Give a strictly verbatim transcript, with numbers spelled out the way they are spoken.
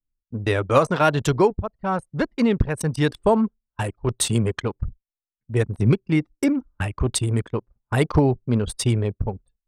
Der Börsenradio To Go Podcast wird Ihnen präsentiert vom Heiko Theme Club. Werden Sie Mitglied im Heiko Theme Club. heiko Theme punkt